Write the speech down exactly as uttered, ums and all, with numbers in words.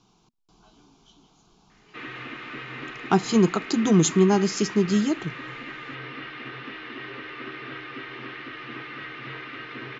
афина как ты думаешь мне надо сесть на диету